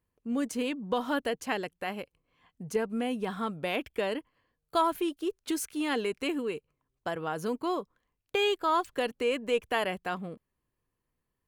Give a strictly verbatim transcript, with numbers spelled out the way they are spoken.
مجھے بہت اچھا لگتا ہے جب میں یہاں بیٹھ کر کافی کی چسکیاں لیتے ہوئے پروازوں کو ٹیک آف کرتے دیکھتا رہتا ہوں۔